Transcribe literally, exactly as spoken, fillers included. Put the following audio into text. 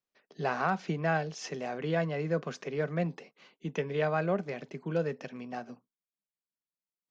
La A final se le habría añadido posteriormente y tendría valor de artículo determinado.